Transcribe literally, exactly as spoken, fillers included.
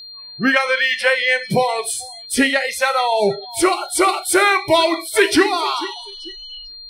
We got the D J Impulse, T A Z O, Turbo Secure.